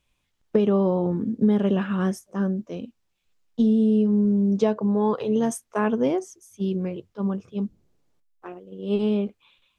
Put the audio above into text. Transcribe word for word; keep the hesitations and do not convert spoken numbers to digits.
pero me relaja bastante. Y mm, ya como en las tardes, sí me tomo el tiempo para leer